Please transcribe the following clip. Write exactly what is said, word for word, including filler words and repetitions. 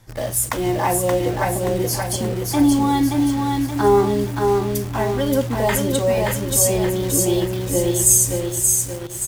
this, and I would I would this to anyone anyone um um I really hope you guys enjoy seeing me make this.